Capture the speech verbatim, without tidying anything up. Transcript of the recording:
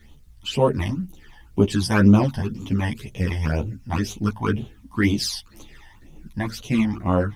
shortening, which is then melted to make a, a nice liquid grease. Next came our